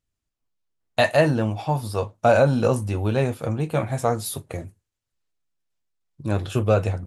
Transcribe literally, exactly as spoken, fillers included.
أقل محافظة، أقل قصدي ولاية في أمريكا من حيث عدد السكان. يلا شوف بقى دي حاجة.